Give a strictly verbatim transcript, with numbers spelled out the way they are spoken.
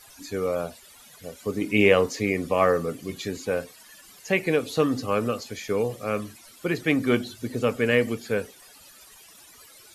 to uh, for the E L T environment, which has uh, taken up some time, that's for sure. Um, but it's been good because I've been able to